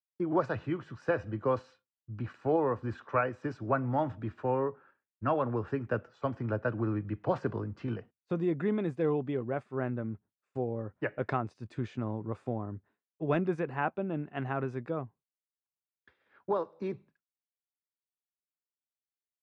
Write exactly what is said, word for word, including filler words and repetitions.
it was a huge success because before of this crisis, one month before, no one will think that something like that will be possible in Chile. So the agreement is there will be a referendum for yeah. a constitutional reform. When does it happen and, and how does it go? Well, it